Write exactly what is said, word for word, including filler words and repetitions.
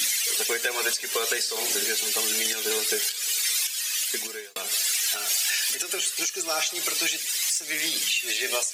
Takový tematický pojatý song, takže jsem tam zmínil tyhle ty figury. A je to troš, trošku zvláštní, protože se vyvíjíš, že vlastně